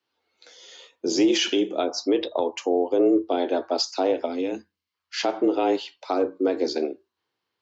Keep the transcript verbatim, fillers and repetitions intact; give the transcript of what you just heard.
Sie schrieb als Mitautorin bei der Bastei-Reihe "Schattenreich Pulp Magazine".